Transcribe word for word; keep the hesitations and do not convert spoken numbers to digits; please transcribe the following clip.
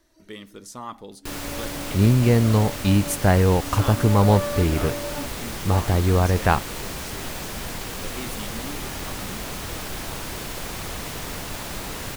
人間の言い伝えを固く守っている。また言われた。